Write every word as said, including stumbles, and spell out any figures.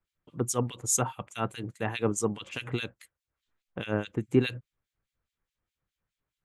بتضبّط الصحة بتاعتك، بتلاقي حاجة بتضبّط شكلك، آآ تدّي لك